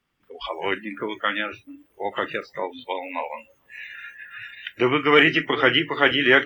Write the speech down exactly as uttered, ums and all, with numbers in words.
Холодненького, конечно. О, как я стал взволнован. Да вы говорите, походи, походи,